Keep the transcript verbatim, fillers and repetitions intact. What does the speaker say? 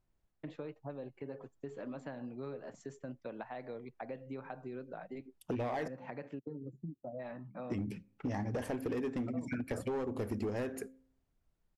كان شويه هبل كده، كنت تسال مثلا جوجل اسيستنت ولا حاجه والحاجات دي وحد يرد عليك. اللي هو عايز كانت حاجات اللي هي بسيطه يعني. اه يعني دخل في الايديتنج مثلا كصور وكفيديوهات